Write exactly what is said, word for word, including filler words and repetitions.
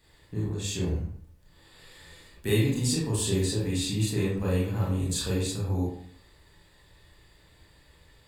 evolution. Begge disse processer vil i sidste ende bringe ham i en trist og håb